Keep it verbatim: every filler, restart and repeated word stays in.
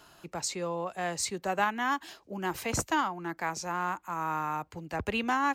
Participació eh, ciutadana, una festa a una casa a Punta Prima.